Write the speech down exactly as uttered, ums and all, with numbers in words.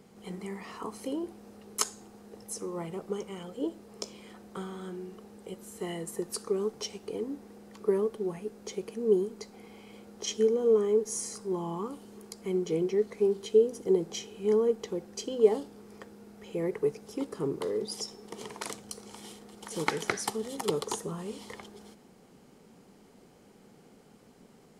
and they're healthy. It's right up my alley. Um, it says it's grilled chicken, grilled white chicken meat, chile lime slaw, and ginger cream cheese in a chile tortilla paired with cucumbers. So this is what it looks like.